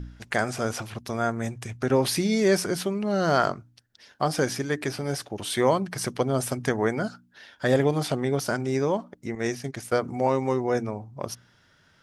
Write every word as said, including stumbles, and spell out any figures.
Cansa desafortunadamente, pero sí es, es una, vamos a decirle que es una excursión que se pone bastante buena. Hay algunos amigos han ido y me dicen que está muy, muy bueno.